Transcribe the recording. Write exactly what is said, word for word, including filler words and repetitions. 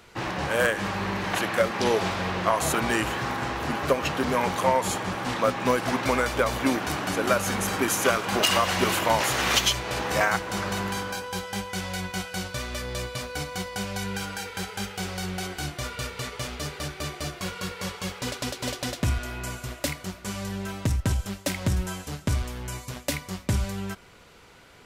Hey, c'est Calbo, Arsenic. Depuis le temps que je te mets en transe, maintenant écoute mon interview. Celle-là c'est une spéciale pour Rap de France. Yeah.